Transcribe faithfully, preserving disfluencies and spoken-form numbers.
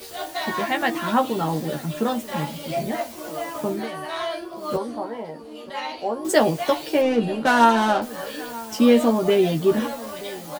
그때 할 말 다 하고 나오고 약간 그런 스타일이거든요. 그런데 여기서는 언제 어떻게 누가 뒤에서 내 얘기를 하,